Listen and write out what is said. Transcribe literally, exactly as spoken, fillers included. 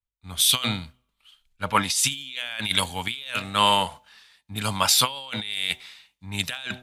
No son la policía, ni los gobiernos, ni los masones, ni tal